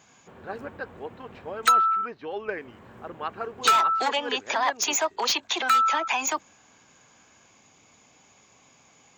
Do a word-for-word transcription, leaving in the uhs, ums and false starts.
ড্রাইভারটা গত ছয় মাস চুলে জল দেয়নি আর মাথার উপরে 오백 미터 앞 시속 오십 킬로미터 단속